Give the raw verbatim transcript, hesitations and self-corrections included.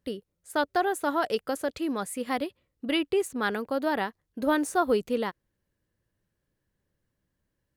ଫୋର୍ଟଟି ସତରଶହ ଏକଷଠି ମସିହାରେ ବ୍ରିଟିଶ୍‌ମାନଙ୍କ ଦ୍ୱାରା ଧ୍ୱଂସ ହୋଇଥିଲା ।